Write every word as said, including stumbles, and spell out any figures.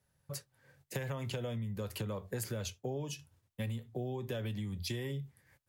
تهران کلایمبینگ دات کلاب اسلش اوج یعنی او دبلیو جی